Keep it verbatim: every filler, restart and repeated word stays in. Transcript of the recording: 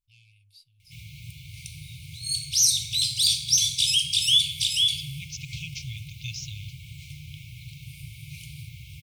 What's the contract that they say?